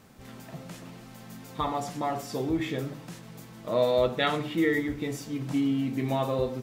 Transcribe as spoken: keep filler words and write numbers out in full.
Hama Smart Solution. Uh, down here you can see the, the model of the